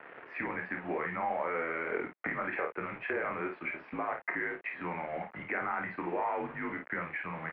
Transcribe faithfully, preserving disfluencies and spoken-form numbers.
se vuoi, no? Eh, prima le chat non c'erano, adesso c'è Slack, ci sono i canali solo audio che prima non ci sono mai